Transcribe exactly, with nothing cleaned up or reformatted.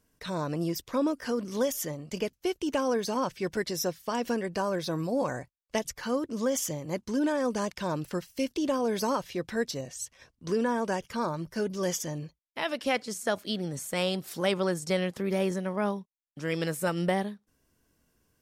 com and use promo code LISTEN to get fifty dollars off your purchase of five hundred dollars or more. That's code LISTEN at Blue Nile dot com for fifty dollars off your purchase. Blue Nile dot com, code LISTEN. Ever catch yourself eating the same flavorless dinner three days in a row? Dreaming of something better?